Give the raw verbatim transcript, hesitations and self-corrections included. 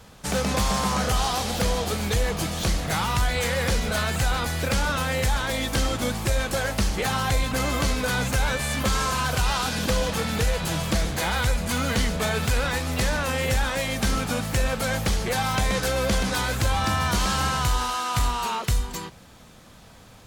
Смарагдов небо чекає на завтра. Я йду до тебе, я йду назад. Смарагдов небо, загадуй бажання. Я йду до тебе, я йду назад.